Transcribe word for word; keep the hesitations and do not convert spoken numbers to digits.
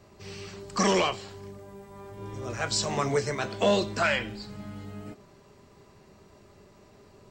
Krylov. He will have someone with him at all times.